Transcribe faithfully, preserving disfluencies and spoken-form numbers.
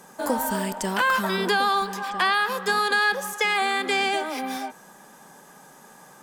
Googlefy dot com. I don't, I don't understand it.